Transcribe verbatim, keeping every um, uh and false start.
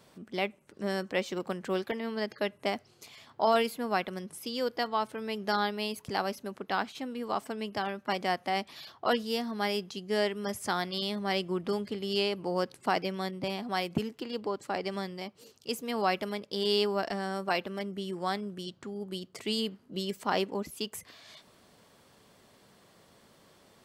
Blood pressure को control करने में मदद करता है। और इसमें विटामिन सी होता है वाफर मकदार में। इसके अलावा इसमें पोटाशियम भी वाफर मकदार में पाया जाता है और ये हमारे जिगर, मसाने, हमारे गुर्दों के लिए बहुत फ़ायदेमंद है, हमारे दिल के लिए बहुत फ़ायदेमंद है। इसमें vitamin A, vitamin B one, B to, B three, B five और सिक्स